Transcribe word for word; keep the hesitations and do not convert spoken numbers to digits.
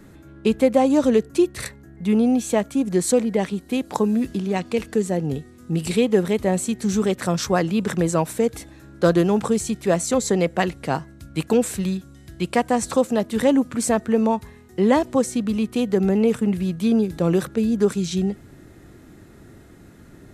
était d'ailleurs le titre d'une initiative de solidarité promue il y a quelques années. Migrer devrait ainsi toujours être un choix libre, mais en fait, dans de nombreuses situations, ce n'est pas le cas. Des conflits, des catastrophes naturelles ou plus simplement l'impossibilité de mener une vie digne dans leur pays d'origine